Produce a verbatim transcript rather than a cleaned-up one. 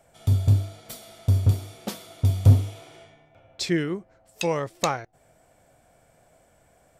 Two, four, five.